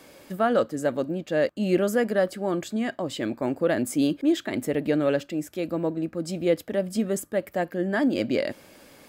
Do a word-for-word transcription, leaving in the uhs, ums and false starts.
dwa loty zawodnicze i rozegrać łącznie osiem konkurencji. Mieszkańcy regionu oleszczyńskiego mogli podziwiać prawdziwy spektakl na niebie.